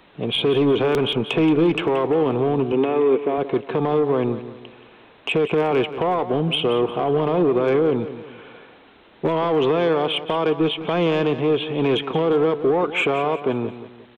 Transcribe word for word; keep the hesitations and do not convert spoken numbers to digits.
and said he was having some T V trouble and wanted to know if I could come over and check out his problem. So I went over there, and while I was there, I spotted this fan in his in his cluttered up workshop, and